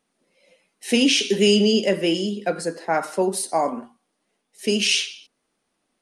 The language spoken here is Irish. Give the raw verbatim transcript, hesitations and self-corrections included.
Fís dhaoine a bhí agus atá fós ann. Fís